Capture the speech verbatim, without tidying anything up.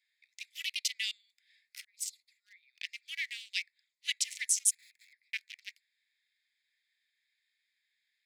They want to get to know Christ through you, and they want to know, like, what difference does it make if you're Catholic? Like,